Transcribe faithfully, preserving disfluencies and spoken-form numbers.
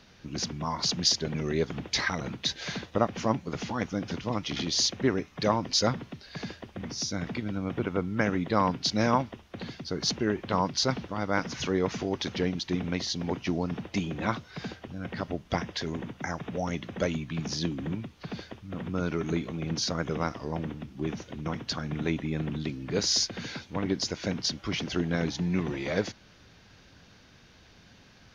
This masked Mister Nureyevan Talent. But up front with a five-length advantage is Spirit Dancer. It's uh, giving them a bit of a merry dance now. So it's Spirit Dancer by about three or four to James Dean, Mason Module and Dina. Then a couple back to out wide Baby Zoom. Murder Elite on the inside of that, along with Nighttime Lady and Lingus. The one against the fence and pushing through now is Nureyev.